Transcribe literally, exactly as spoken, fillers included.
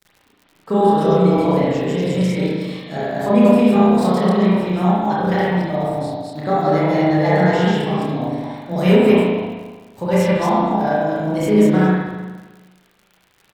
cause aujourd'hui des problèmes. Je, je, je m'explique. Euh, premier confinement, on sortait du premier confinement, à peu près un confinement en France. D'accord, on avait, on avait un anarchie du confinement. On réouvrait progressivement, euh, on essaie de se maintenir.